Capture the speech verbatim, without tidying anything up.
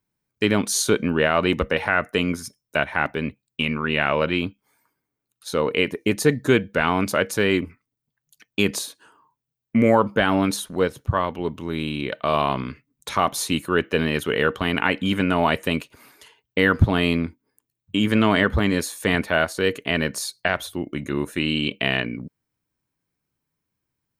they don't sit in reality, but they have things that happen in reality. So it it's a good balance. I'd say it's more balanced with probably um, Top Secret than it is with Airplane. I even though I think Airplane, even though Airplane is fantastic and it's absolutely goofy and